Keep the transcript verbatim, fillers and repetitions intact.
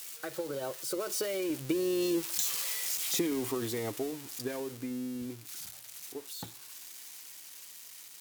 I pulled it out. So let's say B two, for example. That would be, whoops.